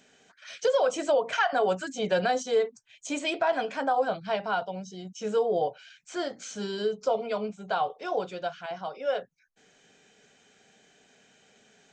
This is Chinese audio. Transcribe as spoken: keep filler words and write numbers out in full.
就是我其实我看了我自己的那些，其实一般人看到会很害怕的东西，其实我是持中庸之道，因为我觉得还好，因为